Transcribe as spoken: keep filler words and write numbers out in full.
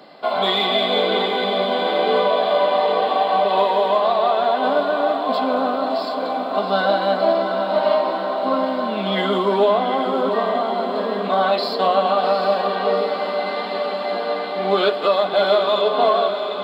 With the help of